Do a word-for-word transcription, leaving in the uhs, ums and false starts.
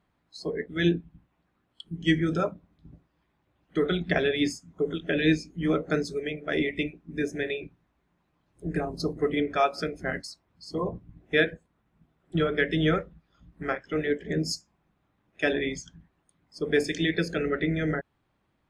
So it will give you the total calories, total calories you are consuming by eating this many grams of protein, carbs and fats. So here you are getting your macronutrients calories. So basically it is converting your